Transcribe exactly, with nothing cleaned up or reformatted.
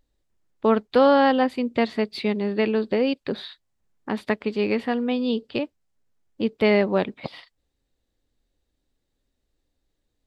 por todas las intersecciones de los deditos hasta que llegues al meñique y te devuelves.